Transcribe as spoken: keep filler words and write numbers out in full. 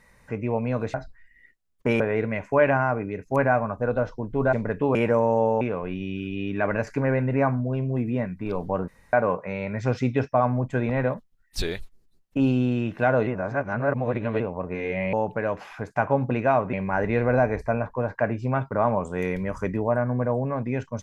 objetivo mío que sea de irme fuera, vivir fuera, conocer otras culturas, siempre tuve, pero, tío, y la verdad es que me vendría muy, muy bien, tío, porque, claro, en esos sitios pagan mucho dinero Sí. y, claro, oye, o sea, no es muy que me digo, porque, pero pf, está complicado, tío. En Madrid es verdad que están las cosas carísimas, pero vamos, eh, mi objetivo ahora número uno, tío, es conseguir